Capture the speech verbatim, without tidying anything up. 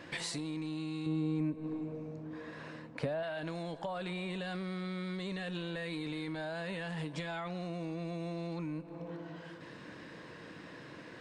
محسنين كانوا قليلا من الليل ما يهجعون